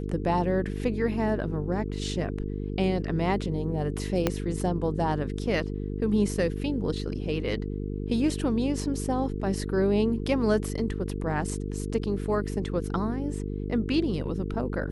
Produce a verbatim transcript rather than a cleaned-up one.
the battered figurehead of a wrecked ship, and imagining that its face resembled that of Kit, whom he so fiendishly hated, he used to amuse himself by screwing gimlets into its breast, sticking forks into its eyes, and beating it with a poker.